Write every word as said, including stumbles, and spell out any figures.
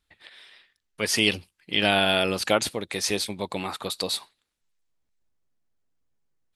Pues sí, ir, ir a los karts porque sí es un poco más costoso.